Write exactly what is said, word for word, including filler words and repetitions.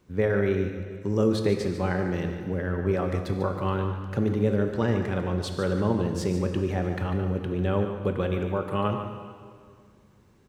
very low stakes environment where we all get to work on coming together and playing kind of on the spur of the moment and seeing what do we have in common, what do we know, what do I need to work on.